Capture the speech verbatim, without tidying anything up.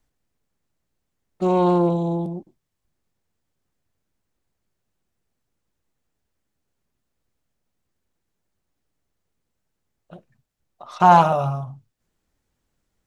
तो हाँ हाँ हाँ।